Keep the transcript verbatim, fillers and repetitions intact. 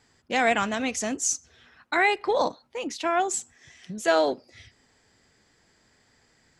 Yeah, right on. That makes sense. All right, cool. Thanks, Charles. Mm-hmm. So